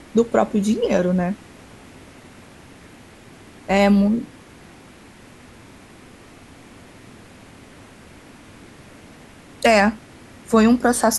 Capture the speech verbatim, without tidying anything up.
do próprio dinheiro, né? É muito. É, foi um processo